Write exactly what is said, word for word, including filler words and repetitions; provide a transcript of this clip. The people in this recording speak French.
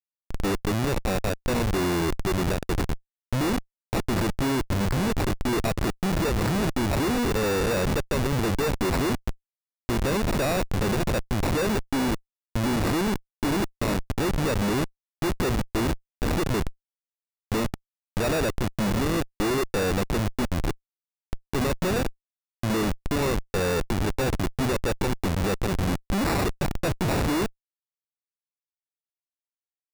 de tenir afin de, de les intégrer. Mais, ce que je peux vous dire, c'est qu'après plusieurs jours de jeu, euh, un certain nombre d'heures de jeu, et bien ça, donc ça fonctionne et le jeu est un vrai diablo de qualité sur le jeu. Donc voilà la conclusion de euh, la qualité du jeu. Et maintenant, le point euh, que je pense le plus important que vous attendez le plus, c'est